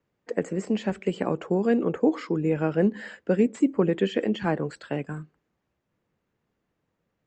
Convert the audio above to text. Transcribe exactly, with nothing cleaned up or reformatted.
Als wissenschaftliche Autorin und Hochschullehrerin beriet sie politische Entscheidungsträger.